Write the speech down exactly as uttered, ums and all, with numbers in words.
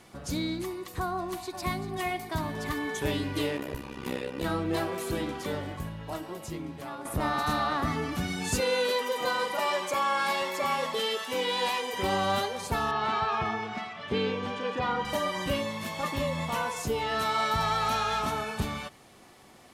枝头是蝉儿高唱炊烟也袅袅随着晚风轻飘散，星子坐在窄窄的田埂上，听着脚步噼啪噼啪响。